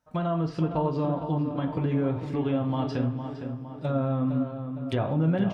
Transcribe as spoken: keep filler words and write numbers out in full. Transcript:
Mein Name ist Philipp Hauser und mein Kollege Florian Martin. Ähm, ja, und im Management